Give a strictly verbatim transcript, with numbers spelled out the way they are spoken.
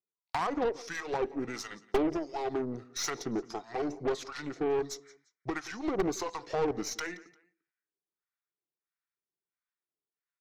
I don't feel like it is an overwhelming sentiment for most West Virginia fans, but if you live in the southern part of the state,